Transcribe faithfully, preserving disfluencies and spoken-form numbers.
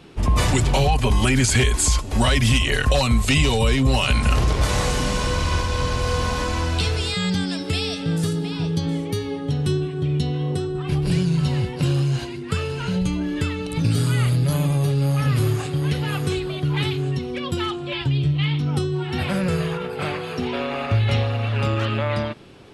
With all the latest hits right here on V O A one.